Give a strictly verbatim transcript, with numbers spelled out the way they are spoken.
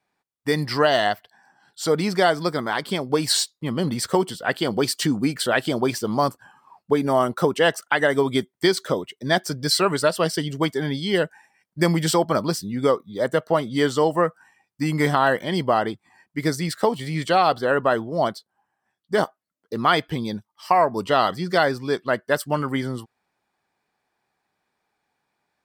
then draft. So these guys looking at me, I can't waste, you know, remember these coaches, I can't waste two weeks or I can't waste a month waiting on Coach X. I got to go get this coach. And that's a disservice. That's why I say you wait the end of the year. Then we just open up. Listen, you go at that point, year's over, then you can hire anybody because these coaches, these jobs that everybody wants, they're, in my opinion, horrible jobs. These guys live like that's one of the reasons